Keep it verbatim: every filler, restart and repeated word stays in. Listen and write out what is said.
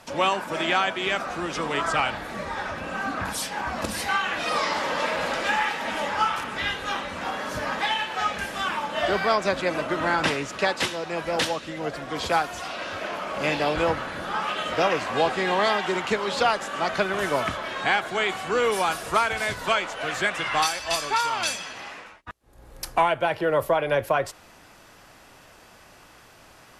twelve for the I B F Cruiserweight title. Neil Brown's actually having a good round here. He's catching O'Neal Bell walking with some good shots. And O'Neal Bell is walking around, getting hit with shots, not cutting the ring off. Halfway through on Friday Night Fights, presented by AutoZone. All right, back here in our Friday Night Fights.